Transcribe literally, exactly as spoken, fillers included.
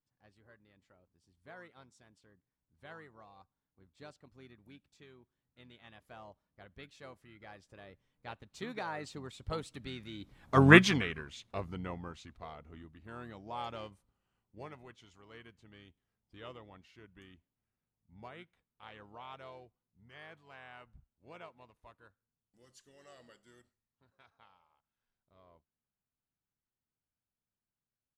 as you heard in the intro. This is very uncensored, very raw. We've just completed week two in the N F L. Got a big show for you guys today. Got the two guys who were supposed to be the originators of the No Mercy Pod, who you'll be hearing a lot of, one of which is related to me. The other one should be Mike Iarato, Mad Lab. What up, motherfucker? What's going on, my dude? Oh.